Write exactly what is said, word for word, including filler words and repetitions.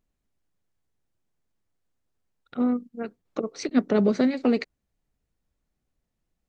Eh, kalau aku sih nggak pernah bosan ya kalau